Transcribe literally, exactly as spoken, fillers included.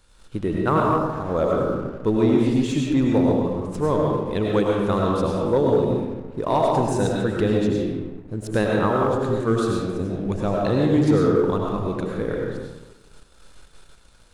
He did not, however, believe he should be long on the throne, and when he found himself lonely, he often sent for Genji, and spent hours conversing with him without any reserve on public affairs.